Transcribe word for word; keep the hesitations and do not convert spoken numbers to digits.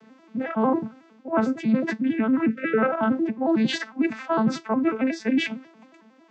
The home was deemed to be unrepair and demolished with funds from the organization.